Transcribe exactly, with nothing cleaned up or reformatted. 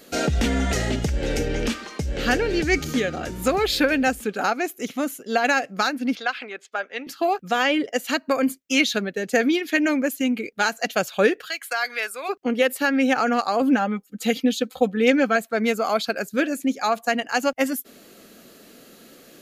Hallo liebe Kira, so schön, dass du da bist. Ich muss leider wahnsinnig lachen jetzt beim Intro, weil es hat bei uns eh schon mit der Terminfindung ein bisschen, war es etwas holprig, sagen wir so. Und jetzt haben wir hier auch noch aufnahmetechnische Probleme, weil es bei mir so ausschaut, als würde es nicht aufzeichnen. Also es ist